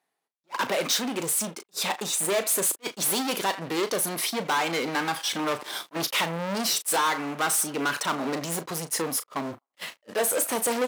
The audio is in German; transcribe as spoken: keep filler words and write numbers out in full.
Aber entschuldige, das sieht, ich, ich selbst, das, ich sehe hier gerade ein Bild, da sind vier Beine ineinander verschlungen und ich kann nicht sagen, was sie gemacht haben, um in diese Position zu kommen. Das ist tatsächlich